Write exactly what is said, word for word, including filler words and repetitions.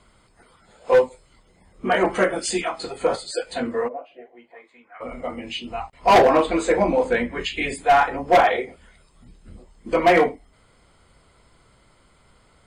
of male pregnancy up to the first of September. I'm actually at week eighteen now, I mentioned that. Oh, and I was going to say one more thing, which is that in a way, the male